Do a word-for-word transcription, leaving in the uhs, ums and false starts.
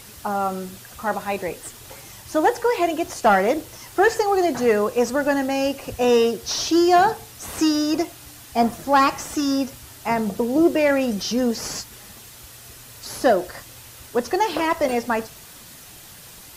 um, carbohydrates. So let's go ahead and get started. First thing we're going to do is we're going to make a chia seed and flaxseed and blueberry juice soak. What's going to happen is my